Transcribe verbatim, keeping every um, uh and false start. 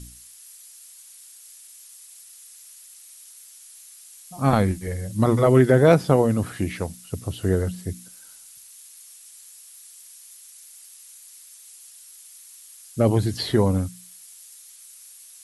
Ah, eh, ma lavori da casa o in ufficio, se posso chiedersi? La posizione.